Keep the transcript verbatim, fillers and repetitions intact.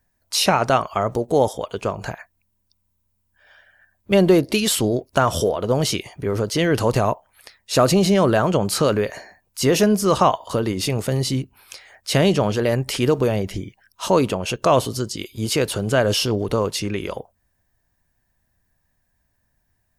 恰当而不过火的状态。面对低俗但火的东西，比如说今日头条，小清新有两种策略，洁身自好和理性分析。前一种是连提都不愿意提，后一种是告诉自己一切存在的事物都有其理由。